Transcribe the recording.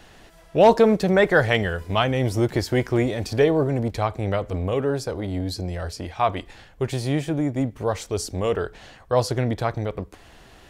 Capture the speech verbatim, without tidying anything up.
Welcome to Maker Hangar. My name's Lucas Weekly, and today we're going to be talking about the motors that we use in the R C hobby, which is usually the brushless motor. We're also going to be talking about the